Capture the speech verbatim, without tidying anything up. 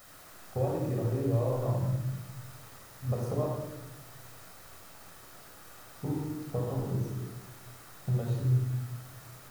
كواليتي رهيبة اه طبعا. بس بقى شوف بطاطس وماشي